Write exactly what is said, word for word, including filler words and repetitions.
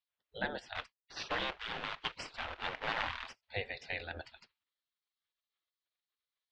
limited three-panel system and winner is P V T Limited.